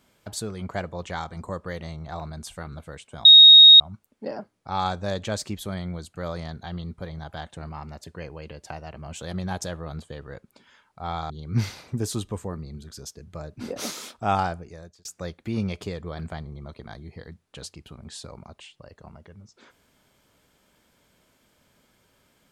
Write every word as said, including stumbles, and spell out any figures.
absolutely incredible job incorporating elements from the first film. Yeah. Uh, the Just Keep Swimming was brilliant. I mean, putting that back to her mom, that's a great way to tie that emotionally. I mean, that's everyone's favorite. Uh, meme. This was before memes existed, but yeah. Uh, but yeah, just like being a kid when Finding Nemo came out, you hear Just Keep Swimming so much. Like, oh my goodness.